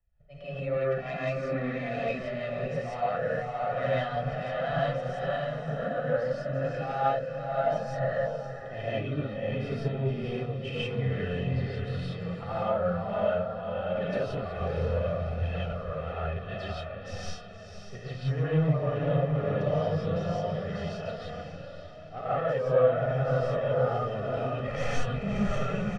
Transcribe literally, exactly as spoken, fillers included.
Thinking you were trying to unite with his father, and the person of God, and he was basically able to share his power, but it doesn't go right. It just, it's really what it also is all very such. Alright, so